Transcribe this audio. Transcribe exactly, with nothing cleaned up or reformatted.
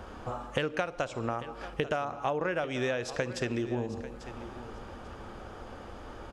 elkartasuna eta aurrera bidea eskaintzen digun.